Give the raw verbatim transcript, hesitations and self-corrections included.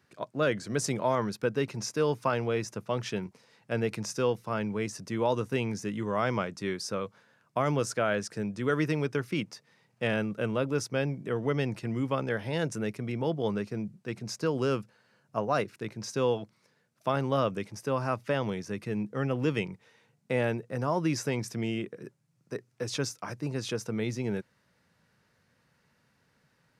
legs or missing arms, but they can still find ways to function, and they can still find ways to do all the things that you or I might do. So armless guys can do everything with their feet, and and legless men or women can move on their hands, and they can be mobile, and they can they can still live a life. They can still find love. They can still have families. They can earn a living, and and all these things to me, it's just I think it's just amazing. And it,